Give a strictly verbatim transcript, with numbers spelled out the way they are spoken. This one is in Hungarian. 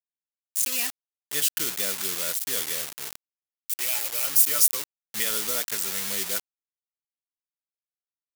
Szia! És Kő Gergővel. Szia Gergő! Szia Ádám, sziasztok! Mielőtt belekezdenénk mai